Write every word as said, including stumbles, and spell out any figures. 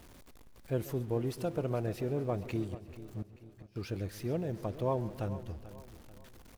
El futbolista permaneció en el banquillo. Su selección empató a un tanto.